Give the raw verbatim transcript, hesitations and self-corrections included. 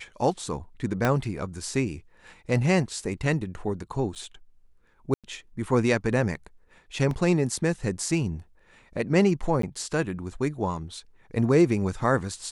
also to the bounty of the sea, and hence they tended toward the coast, which, before the epidemic, Champlain and Smith had seen, at many points studded with wigwams, and waving with harvests